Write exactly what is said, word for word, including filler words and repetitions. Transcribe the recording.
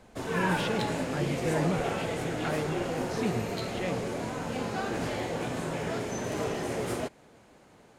I am ashamed. I am very much ashamed. I am exceedingly ashamed.